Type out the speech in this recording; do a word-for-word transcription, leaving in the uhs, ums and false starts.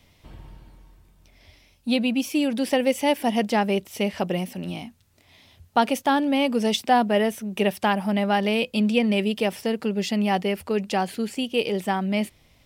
ये BBC Urdu service है। फरहत जावेद से खबरें सुनिए। पाकिस्तान में गुज़श्ता बरस गिरफ्तार होने वाले इंडियन नेवी के अफसर कुलभूषण यादव को जासूसी के इल्ज़ाम में